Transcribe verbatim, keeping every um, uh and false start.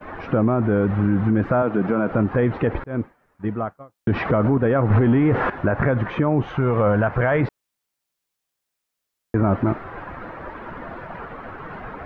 justement de, du, du message de Jonathan Toews, capitaine des Blackhawks de Chicago. D'ailleurs, vous pouvez lire la traduction sur euh, la presse présentement.